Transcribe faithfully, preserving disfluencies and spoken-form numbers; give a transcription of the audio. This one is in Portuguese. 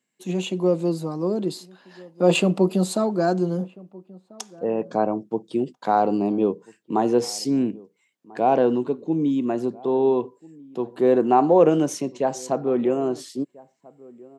Tu já chegou a ver os valores? Eu achei um pouquinho salgado, né? É, cara, um pouquinho caro, né, meu? Mas assim, cara, eu nunca comi, mas eu tô, tô querendo, namorando assim, a sabe, olhando assim.